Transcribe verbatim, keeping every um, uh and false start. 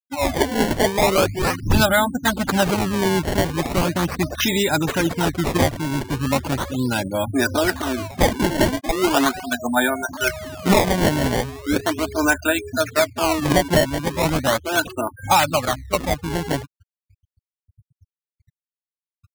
Biorąc takie tradycje minister się chcieli, a dostaliśmy jakieś chyba coś innego. Nie, to jest nie ma naklejnego majonezu. Nie, nie, nie, nie, nie. To jest po prostu naklejki na kartą. Dokładnie, dokładnie tak. To jest to. A, dobra, to